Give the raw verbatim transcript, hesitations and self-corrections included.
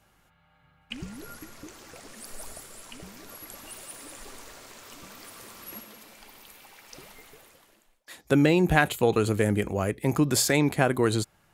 The main patch folders of Ambient White include the same categories as